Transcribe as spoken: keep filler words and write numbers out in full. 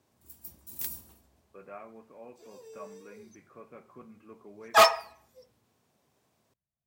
But I was also stumbling because I couldn't look away from it.